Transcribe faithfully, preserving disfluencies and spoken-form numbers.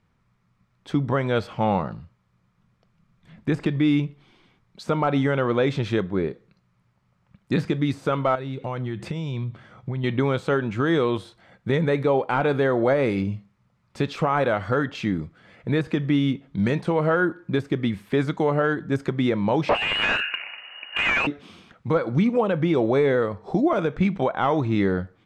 to bring us harm. This could be somebody you're in a relationship with. This could be somebody on your team when you're doing certain drills, then they go out of their way to try to hurt you. And this could be mental hurt. This could be physical hurt. This could be emotional. But we want to be aware, who are the people out here